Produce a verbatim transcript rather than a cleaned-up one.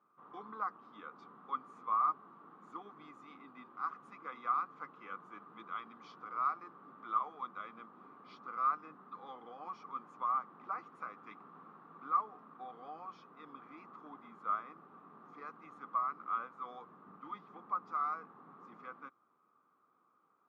umlackiert. Und zwar so, wie sie in den achtziger Jahren verkehrt sind, mit einem strahlenden Blau und einem strahlenden Orange, und zwar gleichzeitig. Blau-Orange im Retro-Design fährt diese Bahn also durch Wuppertal. Sie fährt